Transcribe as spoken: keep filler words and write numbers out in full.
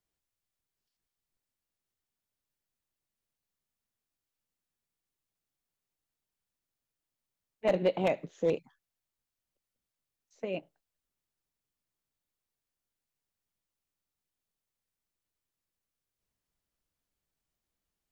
Perde- eh, sì, sì.